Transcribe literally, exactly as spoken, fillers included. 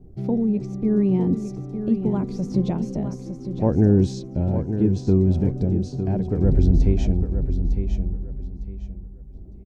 fully experience equal access to justice. Partners uh, gives those victims adequate representation.